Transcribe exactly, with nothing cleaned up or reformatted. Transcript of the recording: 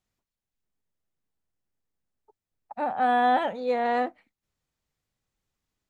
Heeh, iya.